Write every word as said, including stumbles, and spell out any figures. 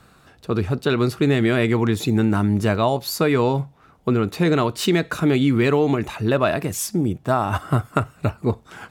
저도 혀 짧은 소리 내며 애교 부릴 수 있는 남자가 없어요. 오늘은 퇴근하고 치맥하며 이 외로움을 달래봐야겠습니다. 라고